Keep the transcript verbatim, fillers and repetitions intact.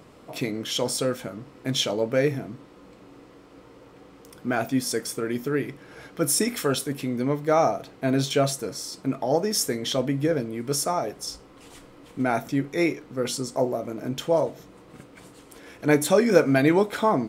kings shall serve him, and shall obey him. Matthew six thirty-three. But seek first the kingdom of God, and his justice, and all these things shall be given you besides. Matthew eight, verses eleven and twelve. And I tell you that many will come